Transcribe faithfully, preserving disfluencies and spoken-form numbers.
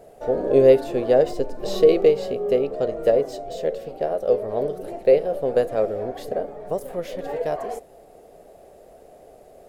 U heeft zojuist het C B C T kwaliteitscertificaat overhandigd gekregen van wethouder Hoekstra. Wat voor certificaat is het?